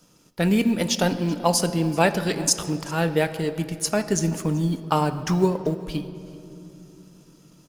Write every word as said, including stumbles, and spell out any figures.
Daneben entstanden außerdem weitere Instrumentalwerke wie die zweite Sinfonie A-Dur op.